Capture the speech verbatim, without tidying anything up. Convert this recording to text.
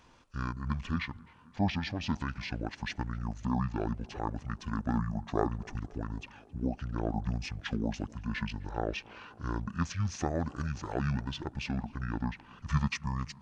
and an invitation. First, I just want to say thank you so much for spending your very valuable time with me today, whether you were driving between appointments, working out, or doing some chores like the dishes in the house. And if you found any value in this episode or any others, if you've experienced